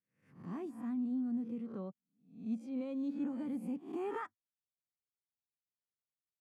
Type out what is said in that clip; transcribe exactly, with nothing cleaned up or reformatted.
深い山林を抜けると一面に広がる絶景が。